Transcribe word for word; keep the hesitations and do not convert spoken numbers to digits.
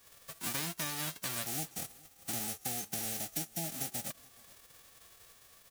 veinte años en Bariloche, donde fue telegrafista de terror.